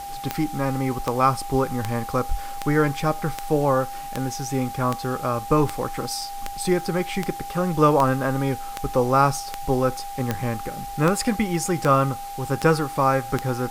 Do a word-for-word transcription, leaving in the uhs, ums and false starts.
to defeat an enemy with the last bullet in your hand clip. We are in Chapter four, and this is the encounter uh, Bow Fortress. So you have to make sure you get the killing blow on an enemy with the last bullet in your handgun. Now this can be easily done with a Desert five because it's